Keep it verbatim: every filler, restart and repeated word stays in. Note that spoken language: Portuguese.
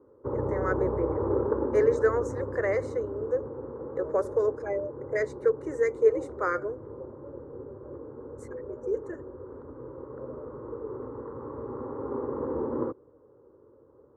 Eu tenho uma bebê. Eles dão auxílio creche ainda. Eu posso colocar ela na creche que eu quiser, que eles pagam. Você acredita?